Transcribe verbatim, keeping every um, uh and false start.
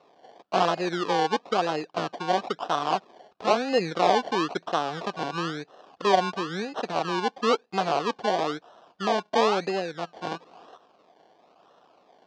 อาร์ เรดิโอ วิทยาลัยอาชีวศึกษาทั้งหนึ่งร้อยสี่สิบสองสถานีรวมถึงสถานีวิทยุมหาวิทยาลัยแม่โจ้ด้วยนะคะ